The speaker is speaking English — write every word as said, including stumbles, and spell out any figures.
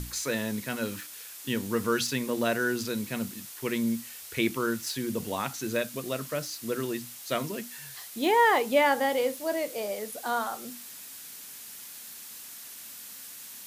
and kind of, you know, reversing the letters and kind of putting paper to the blocks. Is that what letterpress literally sounds like? Yeah, yeah, that is what it is. Um,